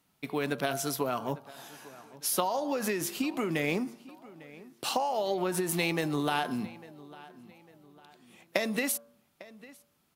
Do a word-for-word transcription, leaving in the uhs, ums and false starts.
way in the past as well. Saul was his Hebrew name. Paul was his name in Latin. And this